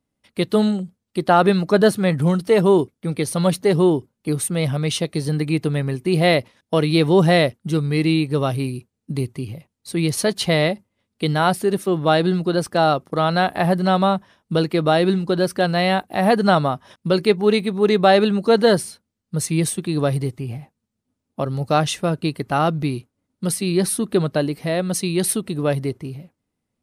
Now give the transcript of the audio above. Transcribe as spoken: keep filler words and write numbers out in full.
کہ تم کتاب مقدس میں ڈھونڈتے ہو کیونکہ سمجھتے ہو کہ اس میں ہمیشہ کی زندگی تمہیں ملتی ہے، اور یہ وہ ہے جو میری گواہی دیتی ہے۔ سو یہ سچ ہے کہ نہ صرف بائبل مقدس کا پرانا عہد نامہ بلکہ بائبل مقدس کا نیا عہد نامہ بلکہ پوری کی پوری بائبل مقدس مسیح یسوع کی گواہی دیتی ہے، اور مکاشفہ کی کتاب بھی مسیح یسوع کے متعلق ہے، مسیح یسوع کی گواہی دیتی ہے۔